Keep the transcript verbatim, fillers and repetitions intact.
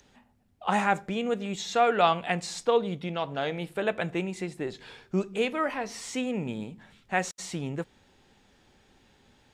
I have been with you so long, and still you do not know me, Philip. And then he says this, whoever has seen me has seen the